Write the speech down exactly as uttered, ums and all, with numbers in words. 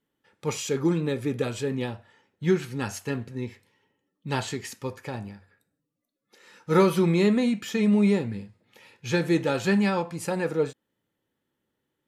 poszczególne wydarzenia już w następnych naszych spotkaniach. Rozumiemy i przyjmujemy, że wydarzenia opisane w rozdziale